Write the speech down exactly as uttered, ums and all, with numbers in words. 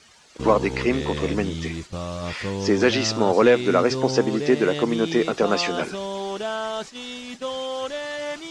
voire des crimes contre l'humanité. Ces agissements relèvent de la responsabilité de la communauté internationale.